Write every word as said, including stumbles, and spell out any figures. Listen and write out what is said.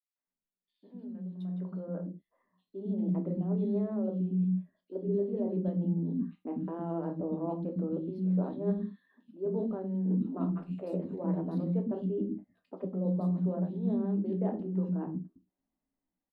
Mhm, lebih memacu ke ini nih, adrenalinnya lebih lebih-lebih lah dibanding metal atau rock gitu, lebih soalnya dia bukan make suara manusia, tapi pakai gelombang suaranya beda gitu, Kak.